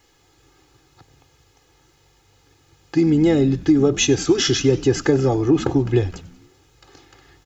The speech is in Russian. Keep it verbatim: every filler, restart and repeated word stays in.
ты меня или ты вообще слышишь я тебе сказал русскую блядь